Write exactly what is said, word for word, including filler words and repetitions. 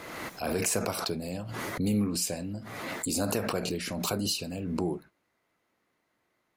Avec sa partenaire, Mimlu Sen, ils interprètent les chants traditionnels baul.